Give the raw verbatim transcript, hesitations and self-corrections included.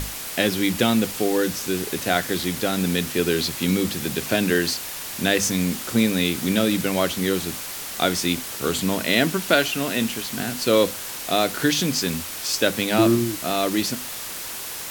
as we've done the forwards, the attackers, we've done the midfielders, if you move to the defenders nice and cleanly, we know you've been watching the Euros with obviously personal and professional interest, Matt. So uh, Christensen stepping up uh, recently.